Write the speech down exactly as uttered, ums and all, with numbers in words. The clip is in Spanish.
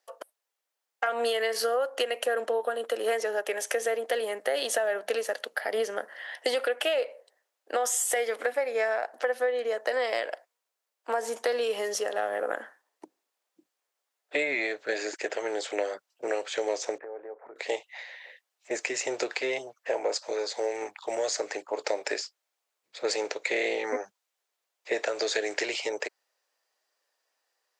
también eso tiene que ver un poco con la inteligencia, o sea, tienes que ser inteligente y saber utilizar tu carisma. Entonces, yo creo que, no sé, yo prefería, preferiría tener más inteligencia, la verdad. Sí, pues es que también es una, una opción bastante válida porque es que siento que ambas cosas son como bastante importantes. O sea, siento que, que tanto ser inteligente